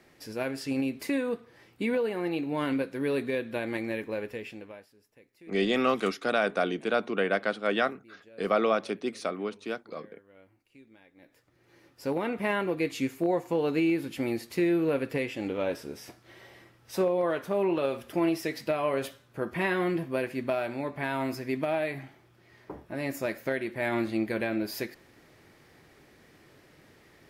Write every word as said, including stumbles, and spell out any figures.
So obviously you need two. You really only need one, but the really good diamagnetic levitation devices take two. Gehienok euskara eta literatura irakasgaian ebaluatzetik salbuetsiak gaude. So one pound will get you four full of these, which means two levitation devices. So or a total of twenty-six dollars per pound, but if you buy more pounds, if you buy, I think it's like thirty pounds, you can go down to six.